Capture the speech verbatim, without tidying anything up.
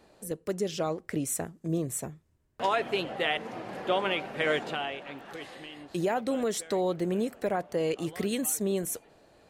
поддержал Криса Минса. Я думаю, что Доминик Перротте и Крис Минс